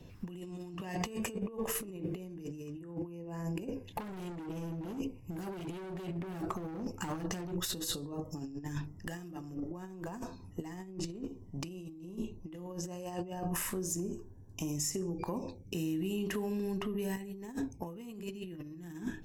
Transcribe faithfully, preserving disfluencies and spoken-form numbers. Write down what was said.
Buli muntu ateekeddwa okufuna eddembe lye ery'obwebange ko n'emirembe nga bwe lyogeddwako awatali kusosolwa kwonna. Gamba mu ggwanga, langi, ddiini, ndowooza y'abyabufuzi, ensibuko, ebintu omuntu by'alina oba engeri yonna